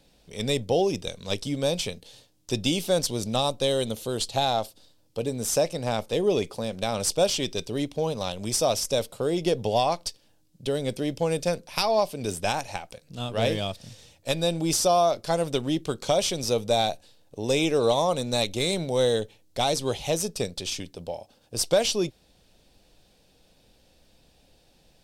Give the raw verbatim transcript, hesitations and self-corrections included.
and they bullied them. Like you mentioned, the defense was not there in the first half, but in the second half, they really clamped down, especially at the three-point line. We saw Steph Curry get blocked during a three-point attempt. How often does that happen? Not right? very often. And then we saw kind of the repercussions of that later on in that game where guys were hesitant to shoot the ball, especially